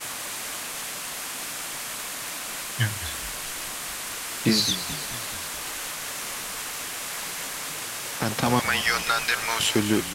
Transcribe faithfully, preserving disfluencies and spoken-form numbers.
Evet. Biz ben tamamen yönlendirme usulü